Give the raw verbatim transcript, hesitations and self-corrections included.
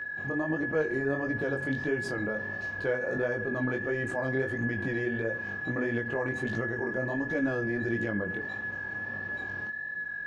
ഇപ്പം നമുക്കിപ്പോൾ നമുക്ക് ചില ഫിൽറ്റേഴ്സ് ഉണ്ട്. അതായത് ഇപ്പം നമ്മളിപ്പോൾ ഈ ഫോണോഗ്രാഫിക് മെറ്റീരിയലിൽ നമ്മൾ ഇലക്ട്രോണിക് ഫിൽറ്ററൊക്കെ കൊടുക്കാൻ നമുക്ക് തന്നെ അത് നിയന്ത്രിക്കാൻ പറ്റും.